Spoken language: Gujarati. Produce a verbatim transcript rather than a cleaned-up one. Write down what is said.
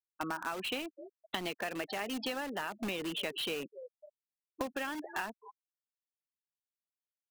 આમાં આવશે અને કર્મચારી જેવા લાભ મેળવી શકશે. ઉપરાંત આ